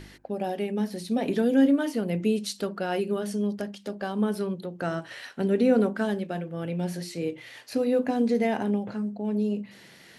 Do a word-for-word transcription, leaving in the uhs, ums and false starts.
来られますし、まあ、いろいろありますよね。ビーチとか、イグアスの滝とか、アマゾンとか、あのリオのカーニバルもありますし、そういう感じであの観光に